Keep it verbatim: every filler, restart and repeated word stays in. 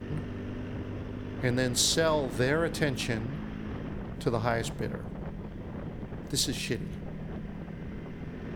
and then sell their attention to the highest bidder. This is shitty.